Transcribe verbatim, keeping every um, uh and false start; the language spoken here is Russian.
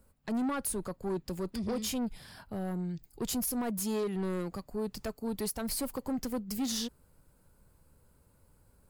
анимацию какую-то, вот mm-hmm. очень, эм, очень самодельную, какую-то такую, то есть там все в каком-то вот движении.